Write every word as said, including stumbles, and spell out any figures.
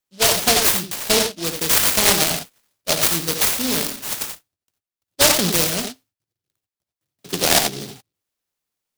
what helps you cope with this trauma that you've experienced. Welcome, Darren.